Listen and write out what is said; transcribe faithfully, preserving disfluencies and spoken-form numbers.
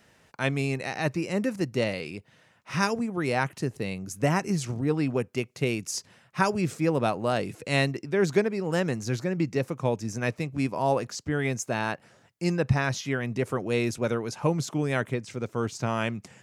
I mean, at the end of the day, how we react to things, that is really what dictates how we feel about life. And there's going to be lemons, there's going to be difficulties. And I think we've all experienced that in the past year in different ways, whether it was homeschooling our kids for the first time,